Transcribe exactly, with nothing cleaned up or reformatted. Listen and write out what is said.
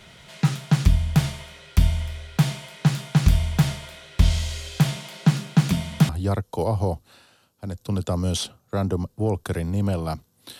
Jarkko Aho, hänet tunnetaan myös Random Walkerin nimellä.